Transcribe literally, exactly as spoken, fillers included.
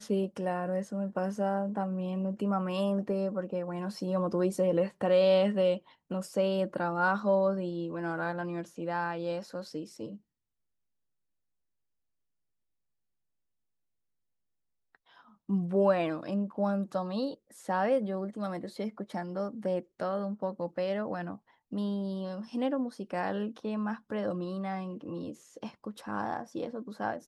Sí, claro, eso me pasa también últimamente, porque bueno, sí, como tú dices, el estrés de, no sé, trabajos y bueno, ahora la universidad y eso, sí, sí. Bueno, en cuanto a mí, ¿sabes? Yo últimamente estoy escuchando de todo un poco, pero bueno, mi género musical que más predomina en mis escuchadas y eso, tú sabes.